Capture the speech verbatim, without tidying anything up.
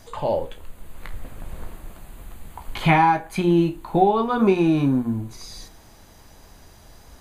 called catecholamines.